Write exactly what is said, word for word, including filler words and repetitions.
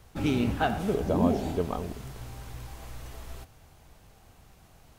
厉害，这个彰化其实就蛮稳。